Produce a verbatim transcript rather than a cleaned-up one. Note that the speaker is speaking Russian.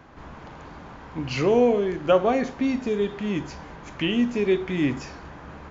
джой давай в питере пить в питере пить